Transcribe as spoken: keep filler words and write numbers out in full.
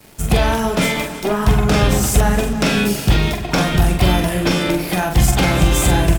Scout, round inside of me. Oh my God, I really have a scout inside of